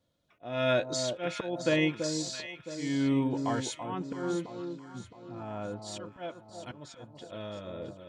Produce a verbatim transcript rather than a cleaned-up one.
Uh, special thanks to our sponsors, uh, Surprep. I almost said uh,